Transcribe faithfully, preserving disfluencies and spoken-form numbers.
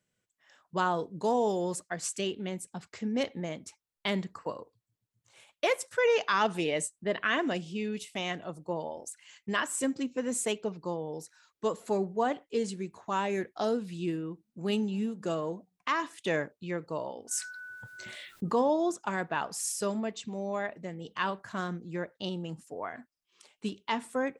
while goals are statements of commitment, end quote. It's pretty obvious that I'm a huge fan of goals, not simply for the sake of goals, but for what is required of you when you go after your goals. Goals are about so much more than the outcome you're aiming for. The effort